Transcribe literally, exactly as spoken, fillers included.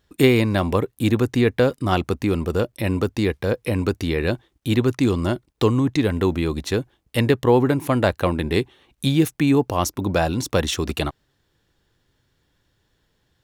U A N number ഇരുപത്തിയെട്ട് നാൽപ്പത്തിയൊമ്പത് എൺപത്തിയെട്ട് എൺപത്തിയേഴ് ഇരുപത്തിയൊന്ന് തൊണ്ണൂറ്റിരണ്ട് ഉപയോഗിച്ച് എന്റെ പ്രൊവിഡന്റ് ഫണ്ട് അക്കൗണ്ടിന്റെ E F P O passbook balance പരിശോധിക്കണം.